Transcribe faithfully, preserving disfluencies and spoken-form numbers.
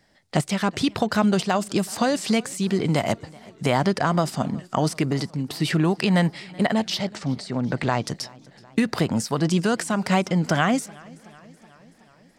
Das Therapieprogramm durchlauft ihr voll flexibel in der App, werdet aber von ausgebildeten PsychologInnen in einer Chatfunktion begleitet. Übrigens wurde die Wirksamkeit in dreißig